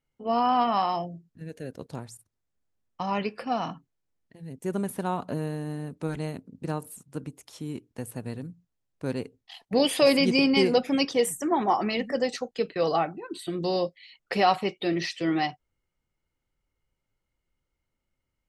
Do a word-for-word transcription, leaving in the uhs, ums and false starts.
Wow, Evet evet, o tarz. harika. Evet, ya da mesela eee, böyle biraz da bitki de severim. Böyle Bu söylediğini yedekli. lafını kestim ama Hı hı. Amerika'da çok yapıyorlar biliyor musun? Bu kıyafet dönüştürme.